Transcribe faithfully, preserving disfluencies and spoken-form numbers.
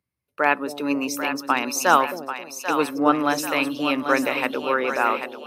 Brad was doing these things by himself, it was one less thing he and Brenda had to worry about.